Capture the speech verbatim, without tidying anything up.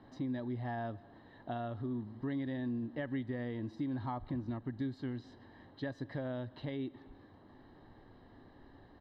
team that we have uh, who bring it in every day, and Stephen Hopkins and our producers, Jessica, Kate,